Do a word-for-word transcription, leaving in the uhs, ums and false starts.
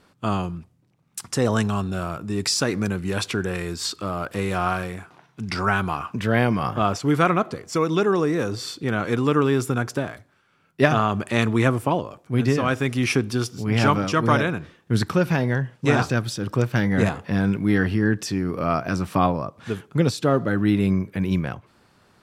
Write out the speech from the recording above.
um, tailing on the the excitement of yesterday's uh, A I drama. Drama. Uh, so we've had an update. So it literally is, you know, it literally is the next day. Yeah. Um, and we have a follow-up. We and did. So I think you should just we jump a, jump right had, in. And, it was a cliffhanger, last yeah. episode, cliffhanger. Yeah. And we are here to, uh, as a follow-up. The, I'm going to start by reading an email.